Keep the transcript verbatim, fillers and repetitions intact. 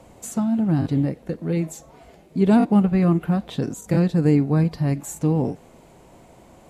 sign around your neck that reads, "You don't want to be on crutches, go to the W A T A G stall."